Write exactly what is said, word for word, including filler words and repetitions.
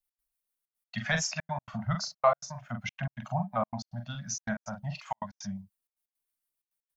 Die Festlegung von Höchstpreisen für bestimmte Grundnahrungsmittel ist derzeit nicht vorgesehen.